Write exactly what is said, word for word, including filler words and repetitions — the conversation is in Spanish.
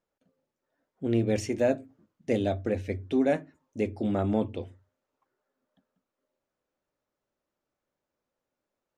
Universidad de la Prefectura de Kumamoto